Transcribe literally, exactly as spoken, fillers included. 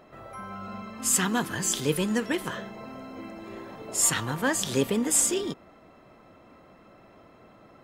Some of us live in the river. Some of us live in the sea.